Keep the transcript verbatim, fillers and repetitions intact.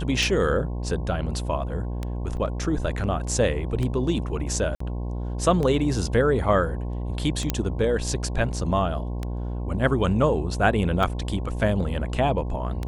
"To be sure," said Diamond's father, with what truth I cannot say, but he believed what he said. "Some ladies is very hard, and keeps you to the bare sixpence a mile, when everyone knows that ain't enough to keep a family in a cab upon."